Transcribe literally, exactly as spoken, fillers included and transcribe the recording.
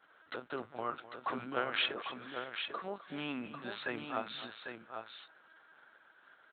that the word commercial could mean the same as the same as